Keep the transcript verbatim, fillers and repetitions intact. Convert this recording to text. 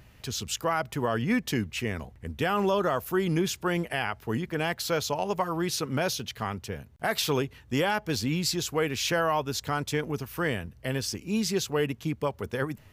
to subscribe to our YouTube channel and download our free NewSpring app where you can access all of our recent message content. Actually, the app is the easiest way to share all this content with a friend, and it's the easiest way to keep up with everything.